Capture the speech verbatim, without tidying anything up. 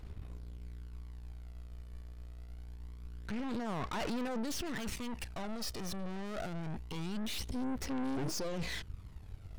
I don't know. I, you know, this one I think almost is more of an age thing to me. Think so?